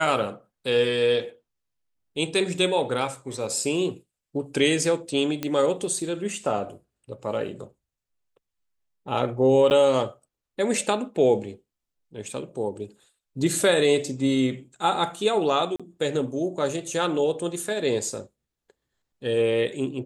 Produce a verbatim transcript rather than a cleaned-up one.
Cara, é, em termos demográficos assim, o treze é o time de maior torcida do estado da Paraíba. Agora, é um estado pobre. É um estado pobre. Diferente de. a- Aqui ao lado, Pernambuco, a gente já nota uma diferença é, em, em